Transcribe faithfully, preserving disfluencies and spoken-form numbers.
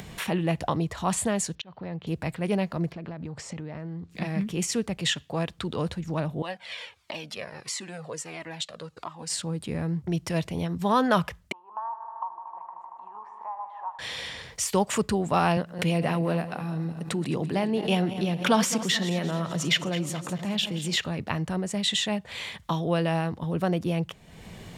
felület, amit használsz, hogy csak olyan képek legyenek, amit legalább jogszerűen uh-huh. készültek, és akkor tudod, hogy valahol egy szülő hozzájárulást adott ahhoz, hogy mi történjen. Vannak témák, amiknek az illusztrálása stockfotóval például um, tud jobb lenni. Ilyen, ilyen klasszikusan ilyen az iskolai zaklatás, vagy az iskolai bántalmazás eset, ahol, uh, ahol van egy ilyen